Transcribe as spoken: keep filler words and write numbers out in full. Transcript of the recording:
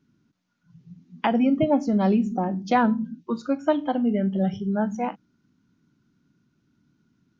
Ardiente nacionalista, Jan buscó exaltar mediante la gimnasia